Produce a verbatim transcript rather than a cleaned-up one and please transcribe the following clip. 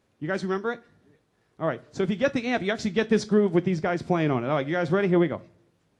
You guys remember it? All right, so if you get the amp, you actually get this groove with these guys playing on it. All right, you guys ready? Here we go.